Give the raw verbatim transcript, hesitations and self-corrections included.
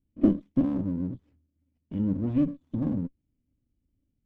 the stars and bright sun.